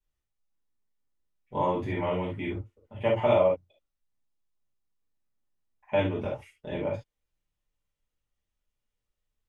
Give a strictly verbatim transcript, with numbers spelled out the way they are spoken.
اه دي معلومة جديدة. كام حلقة؟ حلو ده. يبقى